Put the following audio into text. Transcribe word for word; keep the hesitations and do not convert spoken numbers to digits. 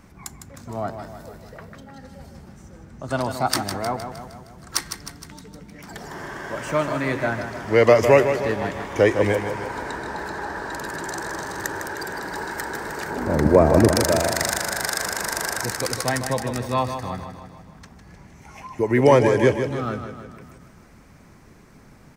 Right. I don't know what's happening there, Al. Right, shine it on here, Dan. Whereabouts, right? Okay, I'm here. Oh wow, look at that. It's got the same problem as last time. You got to rewind it, have you? No.